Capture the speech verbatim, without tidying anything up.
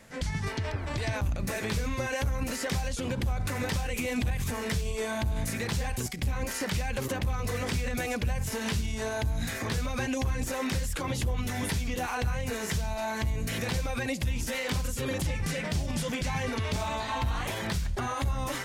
Yeah, baby, nimm meine Hand, ich hab alles schon gepackt, komm, wir beide gehen weg von mir. Sieh, der Jet ist getankt, ich hab Geld auf der Bank und noch jede Menge Plätze hier. Und immer wenn du einsam bist, komm ich rum, du musst nie wieder alleine sein. Denn immer wenn ich dich sehe, macht es in mir tick, tick, boom, so wie deine Mama.